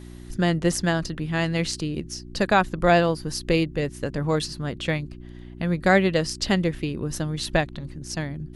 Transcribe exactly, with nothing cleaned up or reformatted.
Men dismounted behind their steeds, took off the bridles with spade bits that their horses might drink, and regarded us tenderfeet with some respect and concern.